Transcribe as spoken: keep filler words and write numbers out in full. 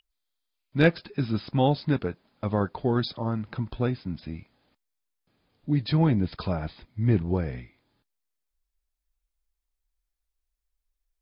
Next is a small snippet of our course on complacency. We join this class midway.